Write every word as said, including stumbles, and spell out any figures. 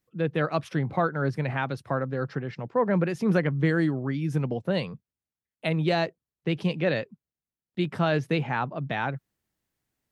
that their upstream partner is going to have as part of their traditional program, but it seems like a very reasonable thing. And yet they can't get it because they have a bad